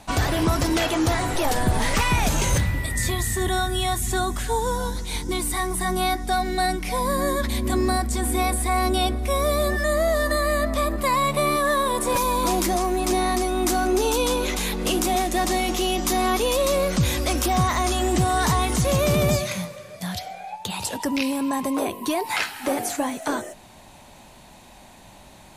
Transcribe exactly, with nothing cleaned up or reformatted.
나를 모두 내게 맡겨. 미칠수록 여소 구 늘 상상했던 만큼 더 멋진 세상의 끝 눈앞에 다가오지. 궁금이 나는 거니 네 대답을 기다린 내가 아닌 거 알지. 지금 너를 get it. 조금 위험하다 내겐 That's right up.